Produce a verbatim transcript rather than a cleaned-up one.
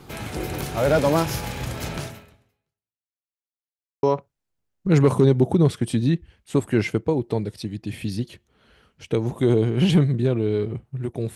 A ver, Tomás. Toi. Moi, je me reconnais beaucoup dans ce que tu dis, sauf que je fais pas autant d'activités physiques. Je t'avoue que j'aime bien le, le confort.